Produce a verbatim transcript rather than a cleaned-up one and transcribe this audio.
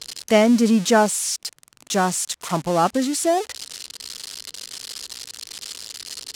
Then did he just, just crumple up, as you said?